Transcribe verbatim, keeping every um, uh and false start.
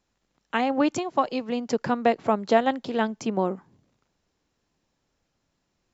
I am waiting for Evelyn to come back from Jalan Kilang Timor